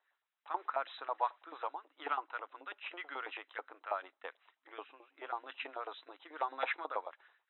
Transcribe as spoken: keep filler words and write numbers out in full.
tam karşısına baktığı zaman İran tarafında Çin'i görecek yakın tarihte. Biliyorsunuz İran'la Çin arasındaki bir anlaşma da var.